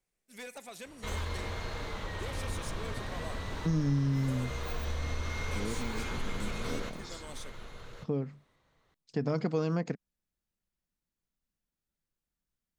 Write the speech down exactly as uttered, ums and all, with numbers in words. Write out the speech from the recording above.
Deveria estar fazendo nada. Deixa essas coisas pra lá. Hum. Joder. Que tengo que ponerme...